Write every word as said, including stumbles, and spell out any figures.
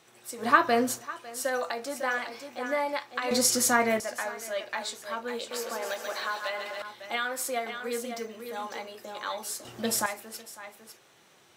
see what happens. So I did that, and then I just decided that I was like, I should probably explain like what happened. And honestly, I really didn't film anything else besides this. Besides this.